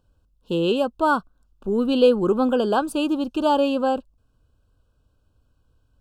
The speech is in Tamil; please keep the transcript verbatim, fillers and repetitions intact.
ஏயப்பா, பூவிலே உருவங்களெல்லாம் செய்து விற்கிறாரே இவர்!